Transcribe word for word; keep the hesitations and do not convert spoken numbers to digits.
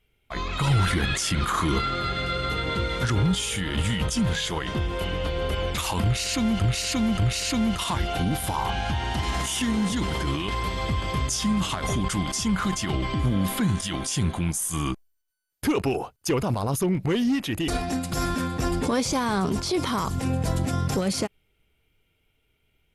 高原清河，融雪域净水，长生生生态古法，天佑德，青海互助青稞酒股份有限公司。特步九大马拉松唯一指定。我想去跑，我想。